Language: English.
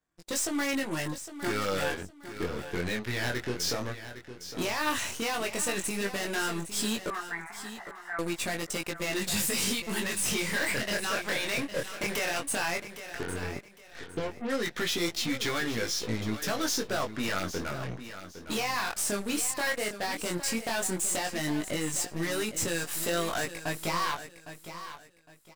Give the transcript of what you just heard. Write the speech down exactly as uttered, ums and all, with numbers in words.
Just some rain and wind. Good, good, good. And you had a good summer? Yeah, yeah. Like I said, it's either been um, heat or heat. Or we try to take advantage of the heat when it's here and not raining and get outside. Good. Well, really appreciate you joining us, Amy. Tell us about Beyond Benign. Yeah, so we started back in two thousand seven is really to fill a, a gap